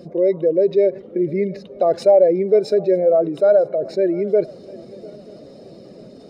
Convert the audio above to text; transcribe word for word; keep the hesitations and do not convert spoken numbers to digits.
Un proiect de lege privind taxarea inversă, generalizarea taxării inverse.